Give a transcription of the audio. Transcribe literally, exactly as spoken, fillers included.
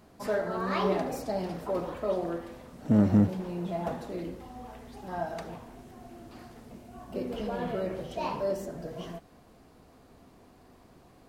Certainly when you have to stand before the court, mm-hmm. and you have to uh, get keen grip and listen to him.